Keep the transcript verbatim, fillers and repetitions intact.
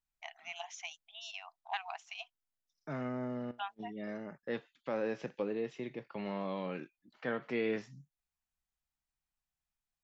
del aceitillo, algo así. Ah, Entonces, ya. Eh, pa- se podría decir que es como, creo que es